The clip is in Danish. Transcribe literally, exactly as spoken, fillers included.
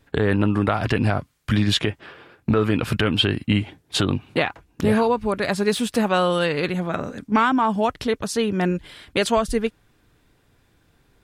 øh, når nu der er den her politiske medvind og fordømmelse i tiden. Ja, jeg ja. håber på det. Altså, jeg synes, det har været, det har været et meget, meget hårdt klip at se, men jeg tror også, det er vigtigt.